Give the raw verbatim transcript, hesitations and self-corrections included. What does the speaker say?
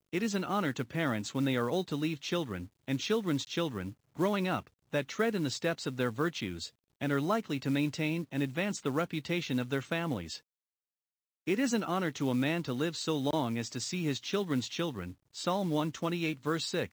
It is an honor to parents when they are old to leave children, and children's children, growing up, that tread in the steps of their virtues, and are likely to maintain and advance the reputation of their families. It is an honor to a man to live so long as to see his children's children, Psalm one twenty-eight verse six.